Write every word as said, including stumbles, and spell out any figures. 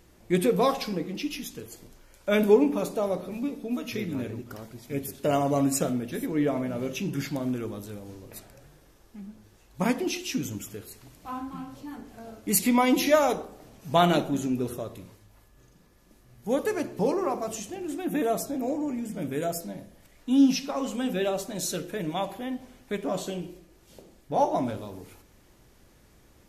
Եթե վաղ չունեք, ինչի՞ չի ստեղծվում։ Ընդ որում փաստավակ խումբը չի լինելու այդ տրամաբանության մեջ, էլի, որ իր ամենավերջին դժմաններով է ձևավորված։ Բայց ինչի՞ չի ուզում ստեղծել։ Իսկ հիմա ինչի՞ է բանակ ուզում գլխատի։ Որտեւ այդ բոլոր ապացույցներն ուզում են վերացնեն, օր-օր ուզում են վերացնեն։ Ինչ կա ուզում են վերացնեն, սրբեն, մաքրեն, հետո ասեն՝ «Վաղ է մեղավոր»։